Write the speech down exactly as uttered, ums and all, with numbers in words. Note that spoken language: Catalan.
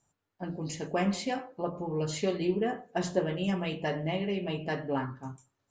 En conseqüència, la població lliure esdevenia meitat negra i meitat blanca.